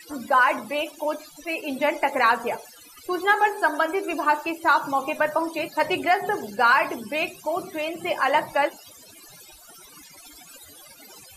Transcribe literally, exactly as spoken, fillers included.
Guard break coach से engine टकरा गया। सूचना पर संबंधित विभाग के स्टाफ मौके पर पहुंचे। क्षतिग्रस्त गार्ड ब्रेक को ट्रेन से अलग कर